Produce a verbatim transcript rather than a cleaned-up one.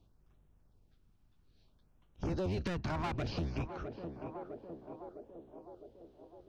Ядовитая трава большевик.